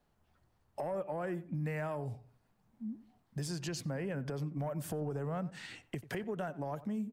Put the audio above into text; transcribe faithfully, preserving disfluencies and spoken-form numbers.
I, I now, this is just me and it doesn't mightn't fall with everyone. If people don't like me,